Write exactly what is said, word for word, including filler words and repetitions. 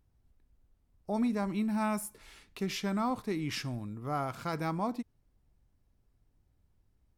امیدم این هست که شناخت ایشون و خدماتی